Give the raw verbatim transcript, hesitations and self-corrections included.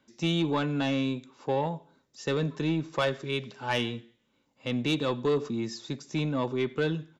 T one nine four seven three five eight I and date of birth is sixteen of April